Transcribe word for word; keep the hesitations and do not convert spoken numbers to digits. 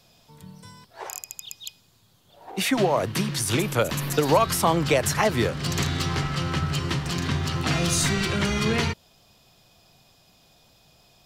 If you are a deep sleeper, the rock song gets heavier. I see a red